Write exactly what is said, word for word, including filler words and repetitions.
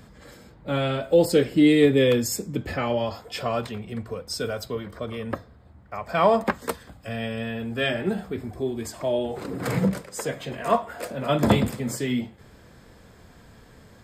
Uh, also here, there's the power charging input. So that's where we plug in our power. And then we can pull this whole section out, and underneath you can see